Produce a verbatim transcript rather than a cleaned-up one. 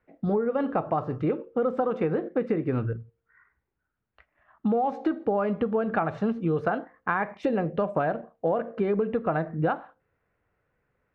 മുഴുവൻ കപ്പാസിറ്റിയും റിസർവ് ചെയ്ത് വെച്ചിരിക്കുന്നത്. Most point two point connections use an actual length of wire or cable to connect the